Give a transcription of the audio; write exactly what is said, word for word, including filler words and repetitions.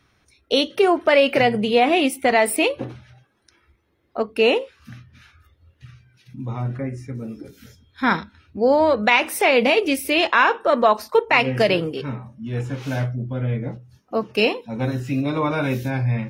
एक के ऊपर एक रख दिया है इस तरह से। ओके, बाहर का इससे बंद करते हैं। हाँ, वो बैक साइड है जिससे आप बॉक्स को पैक करेंगे। हाँ, ये ऐसे फ्लैप ऊपर रहेगा। ओके, अगर सिंगल वाला रहता है